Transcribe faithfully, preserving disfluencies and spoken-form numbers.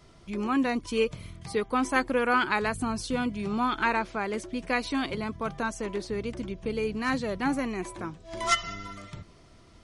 du monde entier se consacreront à l'ascension du mont Arafat. L'explication et l'importance de ce rite du pèlerinage dans un instant.